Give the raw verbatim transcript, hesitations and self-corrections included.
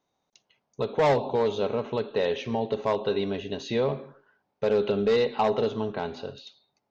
La qual cosa reflecteix molta falta d'imaginació, però també altres mancances.